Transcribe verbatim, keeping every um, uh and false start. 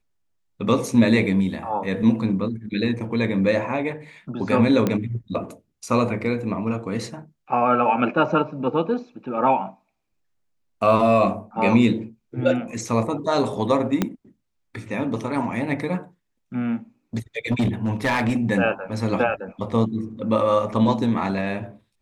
البطاطس المقليه جميله، اه، هي ممكن البطاطس المقليه تاكلها جنب اي حاجه. وكمان بالظبط. لو جنبها سلطه سلطه كده تبقى معموله كويسه. اه، لو عملتها سلطه بطاطس بتبقى روعه. اه اه. جميل. امم. السلطات بقى الخضار دي بتتعمل بطريقه معينه كده، امم. بتبقى جميله ممتعه جدا. فعلا مثلا لو حطيت فعلا. بطاطس بقى طماطم على